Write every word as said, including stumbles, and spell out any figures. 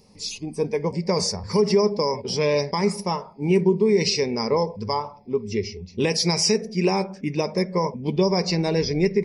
Wincentego Witosa. Chodzi o to, że państwa nie buduje się na rok, dwa lub dziesięć, lecz na setki lat i dlatego budować je należy nie tylko